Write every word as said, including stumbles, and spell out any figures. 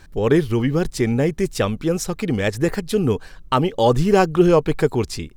পরের রবিবার চেন্নাইতে চ্যাম্পিয়নস হকির ম্যাচ দেখার জন্য আমি অধীর আগ্রহে অপেক্ষা করছি।